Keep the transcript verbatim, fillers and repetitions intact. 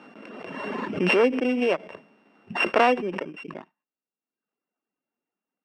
Джой, привет! С праздником тебя!